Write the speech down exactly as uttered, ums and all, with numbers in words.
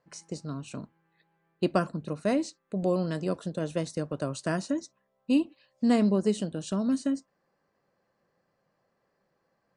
της νόσου. Υπάρχουν τροφές που μπορούν να διώξουν το ασβέστιο από τα οστά σας ή να εμποδίσουν το σώμα σας